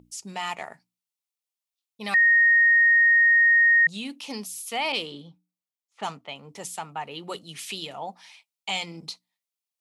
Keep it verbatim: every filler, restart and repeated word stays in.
matter. You know, you can say something to somebody, what you feel, and